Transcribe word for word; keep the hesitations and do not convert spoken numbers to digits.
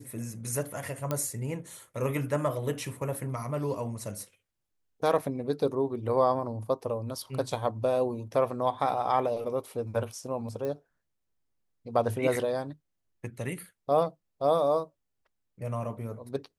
في- بالذات في اخر خمس سنين الراجل ده ما غلطش في ولا فيلم عمله او مسلسل. تعرف ان بيت الروبي اللي هو عمله من فترة والناس ما كانتش حباه، وتعرف ان هو حقق اعلى ايرادات في تاريخ السينما المصرية بعد الفيل التاريخ. الازرق يعني. في التاريخ. اه اه اه. يا نهار ابيض.